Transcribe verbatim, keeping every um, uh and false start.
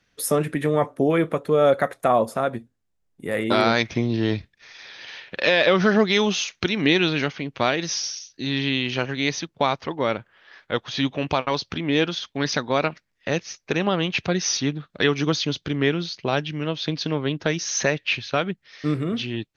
opção de pedir um apoio pra tua capital, sabe? E aí, Ah, entendi. É, eu já joguei os primeiros Age of Empires e já joguei esse quatro agora. Aí eu consigo comparar os primeiros com esse agora. É extremamente parecido. Aí eu digo assim, os primeiros lá de mil novecentos e noventa e sete, sabe? uhum, De